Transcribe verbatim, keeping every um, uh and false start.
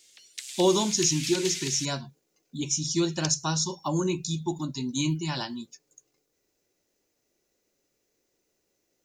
Odom se sintió despreciado y exigió el traspaso a un equipo contendiente al anillo.